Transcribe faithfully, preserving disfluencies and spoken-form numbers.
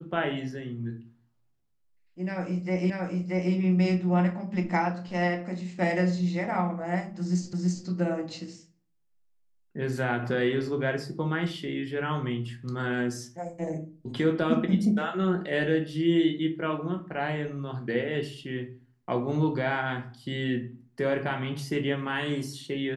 do país ainda. E, não, e, de- e, não, e, de- e meio do ano é complicado, que é a época de férias de geral, né? Dos, es- dos estudantes. Exato, aí os lugares ficam mais cheios geralmente, mas É. o que eu estava pensando era de ir para alguma praia no Nordeste, algum lugar que teoricamente seria mais cheio